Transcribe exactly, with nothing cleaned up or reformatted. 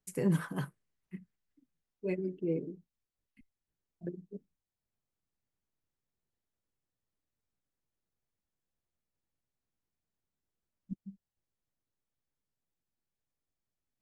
Este, no, puede que...